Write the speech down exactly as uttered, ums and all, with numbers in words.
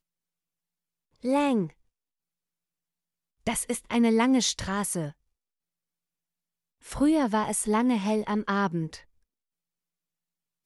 Lang. Das ist eine lange Straße. Früher war es lange hell am Abend.